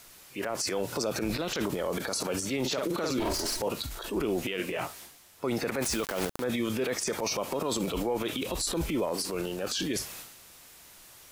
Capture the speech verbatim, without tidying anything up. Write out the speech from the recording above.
i racją. Poza tym, dlaczego miałaby kasować zdjęcia, ukazując sport, który uwielbia? Po interwencji lokalnych mediów dyrekcja poszła po rozum do głowy i odstąpiła od zwolnienia trzydziestu